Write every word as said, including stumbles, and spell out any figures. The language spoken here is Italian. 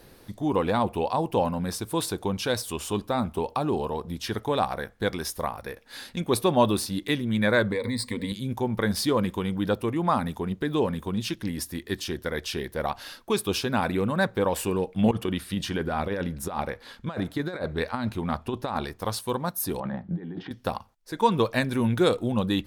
Sicuro le auto autonome se fosse concesso soltanto a loro di circolare per le strade. In questo modo si eliminerebbe il rischio di incomprensioni con i guidatori umani, con i pedoni, con i ciclisti, eccetera, eccetera. Questo scenario non è però solo molto difficile da realizzare, ma richiederebbe anche una totale trasformazione delle città. Secondo Andrew Ng, uno dei